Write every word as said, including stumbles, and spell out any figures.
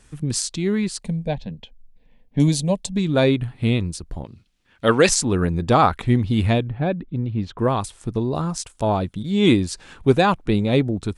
of mysterious combatant who was not to be laid hands upon, a wrestler in the dark whom he had had in his grasp for the last five years without being able to